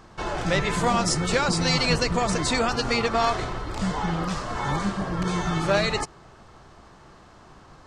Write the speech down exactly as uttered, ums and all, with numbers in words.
Maybe France just leading as they cross the two hundred meter mark. Fade.